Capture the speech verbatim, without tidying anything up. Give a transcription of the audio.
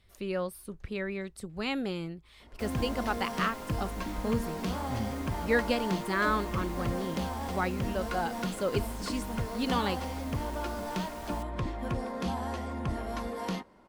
feel superior to women, because think about the act of proposing. You're getting down on one knee while you look up. So it's, she's, you know, like,